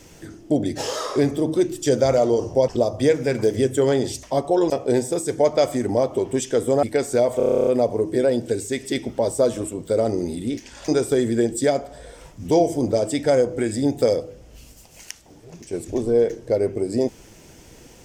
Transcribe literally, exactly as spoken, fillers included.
public, întrucât cedarea lor poate la pierderi de vieți omenești. Acolo însă se poate afirma totuși că zona se află în apropierea intersecției cu pasajul subteran Unirii, unde s-au evidențiat două fundații care prezintă, ce scuze, care prezintă